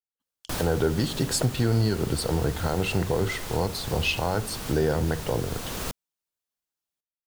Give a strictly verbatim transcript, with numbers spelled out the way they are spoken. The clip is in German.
Einer der wichtigsten Pioniere des amerikanischen Golfsports war Charles Blair Macdonald.